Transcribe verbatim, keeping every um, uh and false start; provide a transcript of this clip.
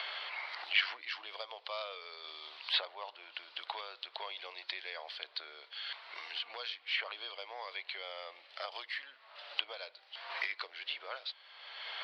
Je voulais, je voulais vraiment pas euh, savoir de, de, de, quoi, de quoi il en était l'air en fait. Euh, moi je suis arrivé vraiment avec un, un recul de malade. Et comme je dis, bah, voilà.